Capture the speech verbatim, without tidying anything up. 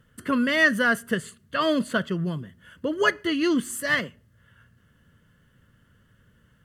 commands us to stone such a woman. But what do you say?